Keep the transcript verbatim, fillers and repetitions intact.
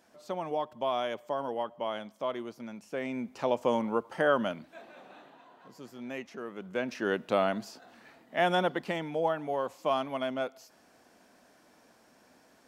Someone walked by, a farmer walked by, and thought he was an insane telephone repairman. This is the nature of adventure at times. And then it became more and more fun when I met